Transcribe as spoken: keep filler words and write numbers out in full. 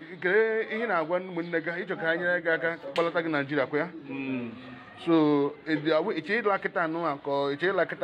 ihe na-agwa ụmụnne gị ịchọ ka anyị nyere gị aka kpọlata gị Naijiria kwa ya so eche ịla kịta anụ a ka eche ịla kịta